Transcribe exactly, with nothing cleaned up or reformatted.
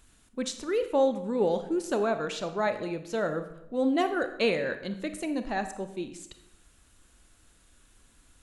which threefold rule whosoever shall rightly observe will never err in fixing the Paschal feast.